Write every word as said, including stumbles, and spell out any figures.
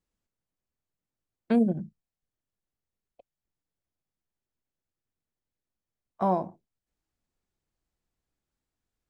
응, 어,